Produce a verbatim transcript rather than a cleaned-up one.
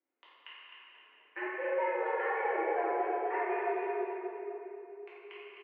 Atidamɔ aɖe le sɔgbe aɖe dzi.